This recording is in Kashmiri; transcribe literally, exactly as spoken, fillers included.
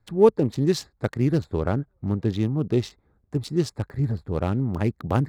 ووت تمہِ سٕندِس تقریرس دوران، منتظمینو دٕسۍ تمہِ سٕندِس تقریرس دوران مایك بند